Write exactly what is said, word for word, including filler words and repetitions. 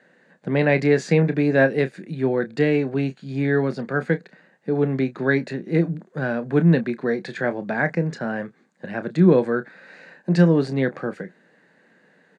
The main idea seemed to be that if your day, week, year wasn't perfect, it wouldn't be great to, it uh, wouldn't it be great to travel back in time and have a do-over until it was near perfect.